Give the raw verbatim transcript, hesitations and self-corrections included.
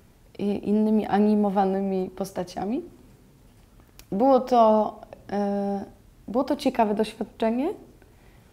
i innymi animowanymi postaciami. Było to, było to ciekawe doświadczenie,